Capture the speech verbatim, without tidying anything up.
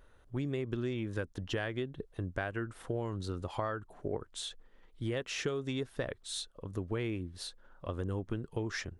We may believe that the jagged and battered forms of the hard quartz yet show the effects of the waves of an open ocean.